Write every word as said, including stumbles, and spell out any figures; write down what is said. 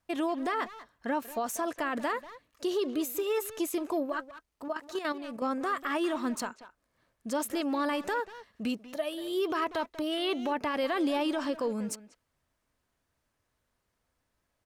रोप्दा र फसल काट्दा केही विशेष किसिमको वाकवाकी आउने गन्ध आइरहन्छ जसले मलाई त भित्रैबाट पेट बटारेर ल्याइरहेको हुन्छ।